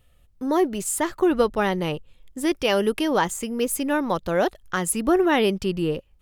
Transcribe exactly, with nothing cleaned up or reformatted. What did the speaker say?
মই বিশ্বাস কৰিব পৰা নাই যে তেওঁলোকে ৱাচিং মেচিনৰ মটৰত আজীৱন ৱাৰেণ্টি দিয়ে।